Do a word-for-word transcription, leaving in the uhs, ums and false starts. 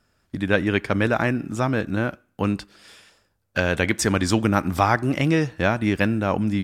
wie die da ihre Kamelle einsammelt, ne? Und äh, da gibt's ja mal die sogenannten Wagenengel, ja, die rennen da um die